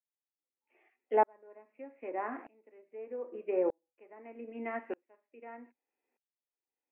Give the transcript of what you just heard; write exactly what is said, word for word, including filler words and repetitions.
La valoració serà entre zero i deu, quedant eliminats els aspirants